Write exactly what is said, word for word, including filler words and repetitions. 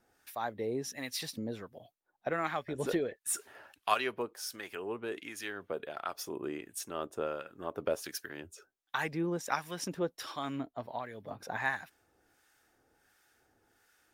five days, and it's just miserable. I don't know how people so, do it. Audiobooks make it a little bit easier, but yeah, absolutely, it's not uh, not the best experience. I do listen. I've listened to a ton of audiobooks. I have.